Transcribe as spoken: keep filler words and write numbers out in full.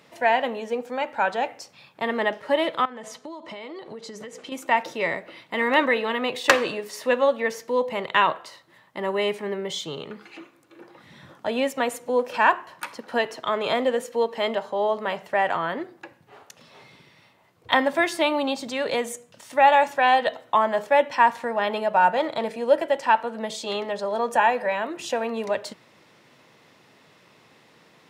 thread I'm using for my project, and I'm going to put it on the spool pin, which is this piece back here. And remember, you want to make sure that you've swiveled your spool pin out and away from the machine. I'll use my spool cap to put on the end of the spool pin to hold my thread on. And the first thing we need to do is thread our thread on the thread path for winding a bobbin. And if you look at the top of the machine, there's a little diagram showing you what to do.